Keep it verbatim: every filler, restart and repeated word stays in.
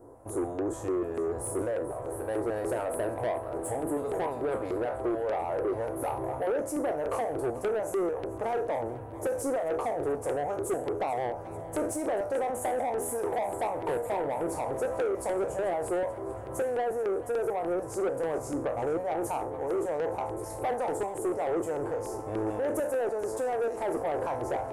竹是 cement，cement 现在下三矿，重组的矿要比人家多啦，而且要早啊。我觉得基本的控图真的是不太懂，这基本的控图怎么会做不到哦？这基本的对方三矿四矿放狗放王朝，这对于从一个球员来说，这应该是真的是完全是基本中的基本啊！连两场我就觉得说，啊，办这种双输掉，我就觉得很可惜，嗯、因为这真的就是就像是一开始过来看一下，